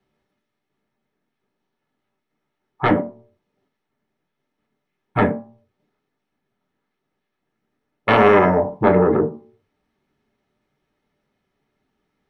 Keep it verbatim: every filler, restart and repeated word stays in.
はい。はい。ああ、なるほど。